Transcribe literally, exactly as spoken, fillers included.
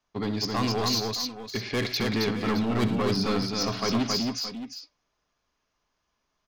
Afghanistan was effectively removed by the Safavids